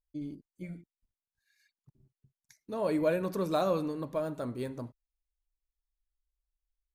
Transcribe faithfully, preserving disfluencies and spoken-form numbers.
Y, y- no, igual en otros lados no, no pagan tan bien tampoco.